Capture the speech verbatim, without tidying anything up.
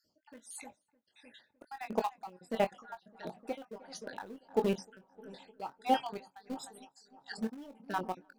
kohta on se, että kelloista ja liikkuvista ja kelloista just, jos me mietitään vaikka